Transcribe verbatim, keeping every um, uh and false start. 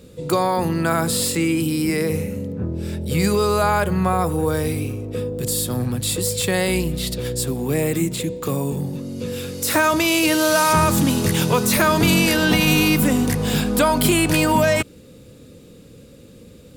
Gonna see it. You were out of my way, but so much has changed. So where did you go? Tell me you love me, or tell me you're leaving. Don't keep me waiting.